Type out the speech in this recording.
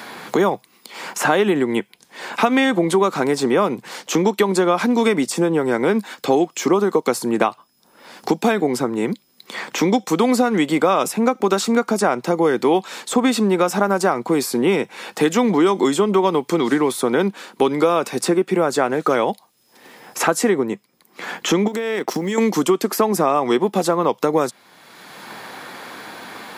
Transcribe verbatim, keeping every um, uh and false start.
고요. 사일일육 님. 한미일 공조가 강해지면 중국 경제가 한국에 미치는 영향은 더욱 줄어들 것 같습니다. 구팔공삼 님. 중국 부동산 위기가 생각보다 심각하지 않다고 해도 소비 심리가 살아나지 않고 있으니 대중무역 의존도가 높은 우리로서는 뭔가 대책이 필요하지 않을까요? 사칠이구 님. 중국의 금융구조 특성상 외부 파장은 없다고 하죠.